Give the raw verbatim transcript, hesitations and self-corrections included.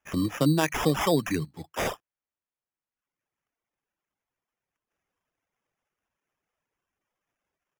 from the Naxos audiobooks.